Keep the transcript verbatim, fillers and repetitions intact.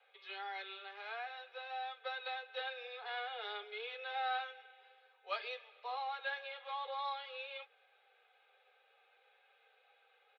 اجعل هذا بلدا آمنا وإذ قال إبراهيم